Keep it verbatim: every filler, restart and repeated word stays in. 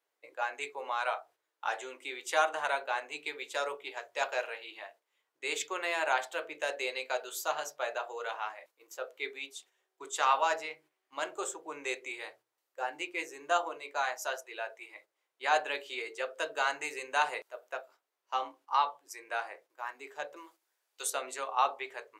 गांधी को मारा। आज उनकी विचारधारा गांधी के विचारों की हत्या कर रही है। देश को नया राष्ट्रपिता देने का दुस्साहस पैदा हो रहा है। इन सब के बीच कुछ आवाजें मन को सुकून देती है, गांधी के जिंदा होने का एहसास दिलाती है। याद रखिए, जब तक गांधी जिंदा है तब तक हम आप जिंदा है। गांधी खत्म तो समझो आप भी खत्म।